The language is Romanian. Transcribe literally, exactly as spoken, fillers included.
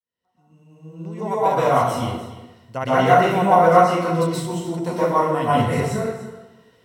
Nu e o aberație, dar ea devine o aberație când o discuți cu câteva luni înainte.